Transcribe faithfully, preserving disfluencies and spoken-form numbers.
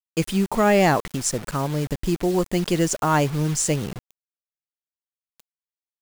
"If you cry out," he said calmly, "the people will think it is I who am singing."